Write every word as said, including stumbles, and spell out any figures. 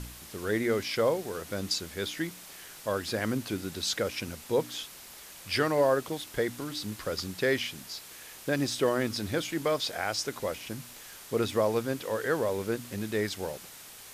the radio show where events of history are examined through the discussion of books, journal articles, papers, and presentations. Then historians and history buffs ask the question, what is relevant or irrelevant in today's world?